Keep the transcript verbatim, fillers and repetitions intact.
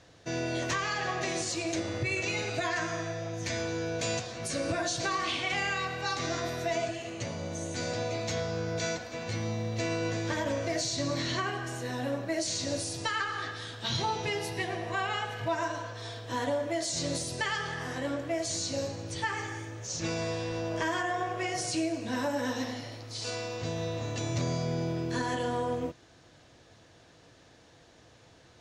I don't miss you being round to brush my hair off of my face. I don't miss your hugs, I don't miss your smile. I hope it's been worthwhile. I don't miss your smile, I don't miss your touch. I don't miss you much. I don't